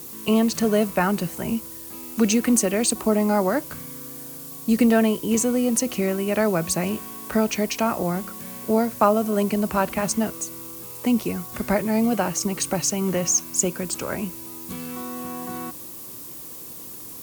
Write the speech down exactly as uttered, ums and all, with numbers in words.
and to live bountifully, would you consider supporting our work? You can donate easily and securely at our website, pearl church dot org, or follow the link in the podcast notes. Thank you for partnering with us in expressing this sacred story.